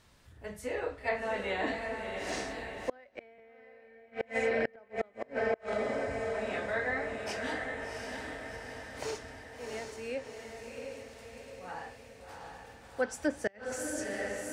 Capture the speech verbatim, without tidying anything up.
A Duke? I have no idea. What is a hamburger? Nancy? What? What's the six?